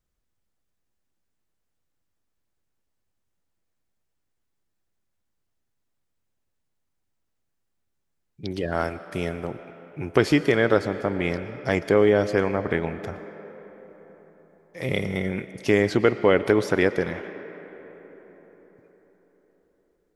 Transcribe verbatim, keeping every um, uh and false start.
Ya entiendo. Pues sí, tienes razón también. Ahí te voy a hacer una pregunta. Eh, ¿qué superpoder te gustaría tener?